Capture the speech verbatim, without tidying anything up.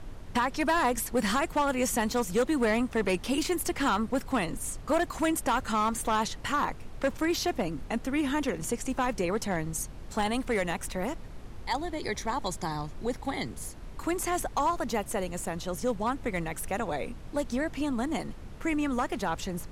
Pack your bags with high-quality essentials you'll be wearing for vacations to come with Quince. Go to quince.com slash pack for free shipping and three sixty-five day returns. Planning for your next trip? Elevate your travel style with Quince. Quince has all the jet-setting essentials you'll want for your next getaway, like European linen, premium luggage options,